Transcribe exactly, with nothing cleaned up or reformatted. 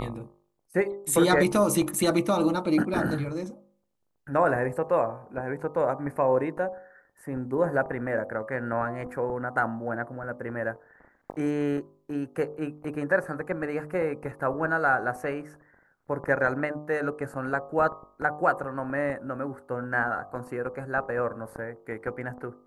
Entiendo. Sí, ¿Sí has porque visto, sí, sí has visto alguna película anterior de eso? no, las he visto todas, las he visto todas. Mi favorita, sin duda, es la primera. Creo que no han hecho una tan buena como la primera. Y, y, que, y, y qué interesante que me digas que, que está buena la, la seis, porque realmente lo que son la cuatro, la cuatro no me, no me gustó nada. Considero que es la peor, no sé. ¿Qué, qué opinas tú?